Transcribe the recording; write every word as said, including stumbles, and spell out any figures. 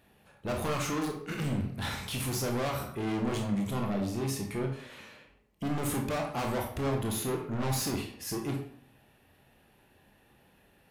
La première chose qu'il faut savoir, et moi j'ai mis du temps à le réaliser, c'est que il ne faut pas avoir peur de se lancer. C'est